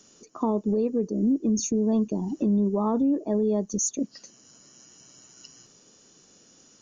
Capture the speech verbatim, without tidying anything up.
called Waverdon in Sri Lanka in Nuwara Eliya district.